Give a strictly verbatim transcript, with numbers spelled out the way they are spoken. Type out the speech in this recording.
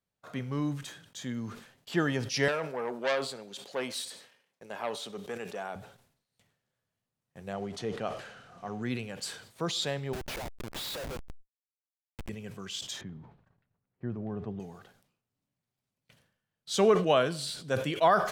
be moved to Kiriath Jearim, where it was, and it was placed in the house of Abinadab. And now we take up our reading at First Samuel chapter seven, beginning at verse two. Hear the word of the Lord. So it was that the ark